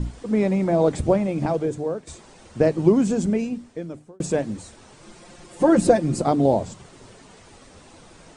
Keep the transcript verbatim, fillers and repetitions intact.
Send me an email explaining how this works that loses me in the first sentence. First sentence, I'm lost.